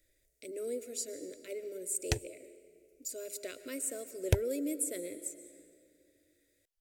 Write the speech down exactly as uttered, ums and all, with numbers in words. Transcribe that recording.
And knowing for certain I didn't want to stay there. So I've stopped myself literally mid-sentence